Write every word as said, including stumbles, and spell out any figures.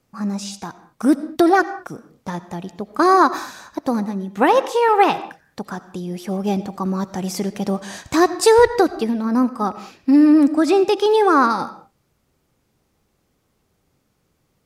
お話ししたグッドラックだったりとか、あとは何、break your legとかっていう表現とかもあったりするけど、タッチフットっていうのはなんか、うーん、個人的には